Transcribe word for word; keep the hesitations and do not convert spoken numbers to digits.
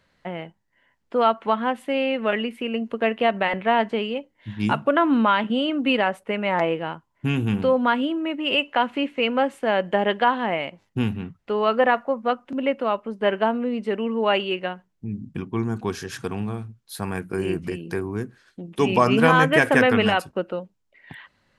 है। तो आप वहां से वर्ली सीलिंग पकड़ के आप बांद्रा आ जाइए। जी। आपको ना माहिम भी रास्ते में आएगा। हम्म हम्म तो माहिम में भी एक काफी फेमस दरगाह है। हम्म हम्म तो अगर आपको वक्त मिले तो आप उस दरगाह में भी जरूर हो आइएगा। बिल्कुल, मैं कोशिश करूंगा समय को जी ये जी। देखते हुए। तो जी जी बांद्रा हाँ, में अगर क्या क्या समय करना मिला चाहिए? आपको तो